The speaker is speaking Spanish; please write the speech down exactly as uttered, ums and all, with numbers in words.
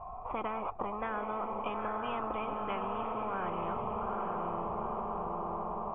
será estrenado en noviembre del mismo año.